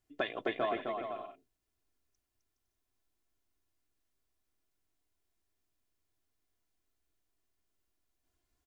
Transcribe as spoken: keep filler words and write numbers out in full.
เตะออกไปก่อน